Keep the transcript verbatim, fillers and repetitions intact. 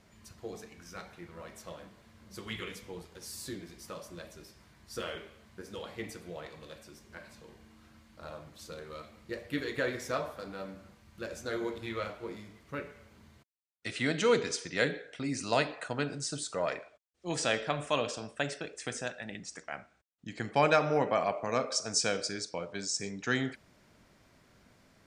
to pause at exactly the right time. So we got it to pause as soon as it starts the letters. So there's not a hint of white on the letters at all. Um, so uh, yeah, give it a go yourself and um, let us know what you, uh, what you print. If you enjoyed this video, please like, comment and subscribe. Also, come follow us on Facebook, Twitter and Instagram. You can find out more about our products and services by visiting Dream